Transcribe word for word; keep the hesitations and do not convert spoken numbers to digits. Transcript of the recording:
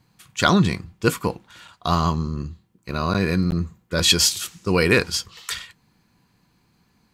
challenging, difficult, um, you know, and that's just the way it is.